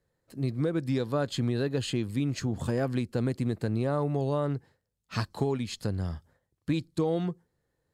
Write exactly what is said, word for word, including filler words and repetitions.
נדמה בדיעבד שמרגע שהבין שהוא חייב להתעמת עם נתניהו מורן, הכל השתנה. פתאום